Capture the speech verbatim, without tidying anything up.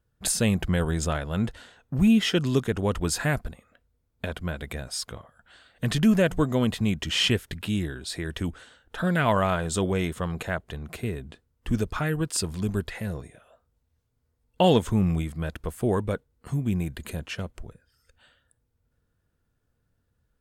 Saint Mary's Island, we should look at what was happening at Madagascar. And to do that, we're going to need to shift gears here, to turn our eyes away from Captain Kidd to the pirates of Libertalia, all of whom we've met before, but who we need to catch up with.